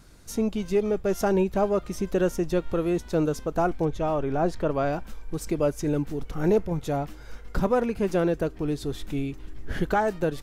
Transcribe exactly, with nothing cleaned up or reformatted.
सिंह की जेब में पैसा नहीं था। वह किसी तरह से जगप्रवेश चंद अस्पताल पहुंचा और इलाज करवाया। उसके बाद सीलमपुर थाने पहुंचा। खबर लिखे जाने तक पुलिस उसकी शिकायत दर्ज